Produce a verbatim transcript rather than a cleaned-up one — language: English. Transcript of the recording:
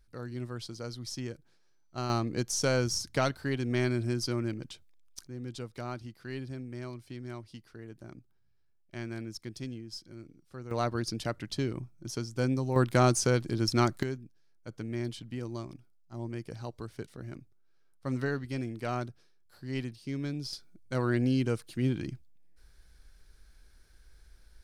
our universes as we see it. Um, it says, God created man in his own image. The image of God, he created him, male and female, he created them. And then it continues and further elaborates in chapter two. It says, then the Lord God said, it is not good that the man should be alone. I will make a helper fit for him. From the very beginning, God created humans that were in need of community.